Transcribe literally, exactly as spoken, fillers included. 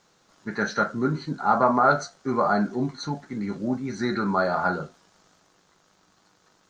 Mit der Stadt München abermals über einen Umzug in die Rudi-Sedlmayer-Halle.